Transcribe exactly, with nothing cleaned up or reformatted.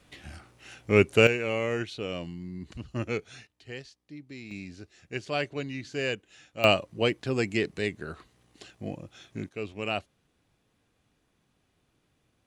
But they are some testy bees. It's like when you said, uh, wait till they get bigger. Because when I